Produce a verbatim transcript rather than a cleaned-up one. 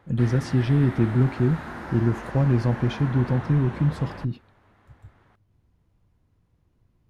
Les assiégés étaient bloqués, et le froid les empêchait de tenter aucune sortie.